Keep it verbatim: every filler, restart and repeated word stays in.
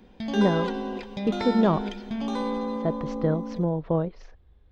No, he could not, said the still, small voice.